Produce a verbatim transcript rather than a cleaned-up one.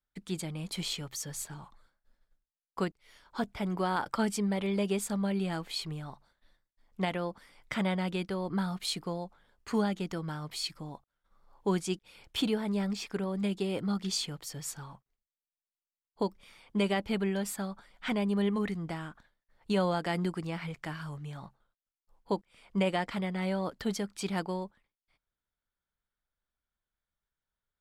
죽기 전에 주시옵소서. 곧 허탄과 거짓말을 내게서 멀리하옵시며 나로 가난하게도 마옵시고 부하게도 마옵시고 오직 필요한 양식으로 내게 먹이시옵소서. 혹 내가 배불러서 하나님을 모른다, 여호와가 누구냐 할까 하오며 혹 내가 가난하여 도적질하고